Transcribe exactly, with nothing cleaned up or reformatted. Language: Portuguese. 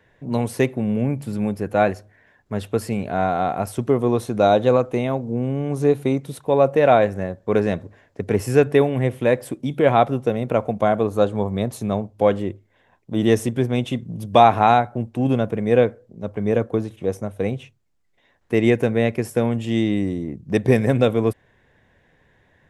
não sei com muitos, muitos detalhes, mas tipo assim, a, a super velocidade ela tem alguns efeitos colaterais, né? Por exemplo, você precisa ter um reflexo hiper rápido também para acompanhar a velocidade de movimento, senão pode iria simplesmente esbarrar com tudo na primeira, na primeira coisa que tivesse na frente. Teria também a questão de, dependendo da velocidade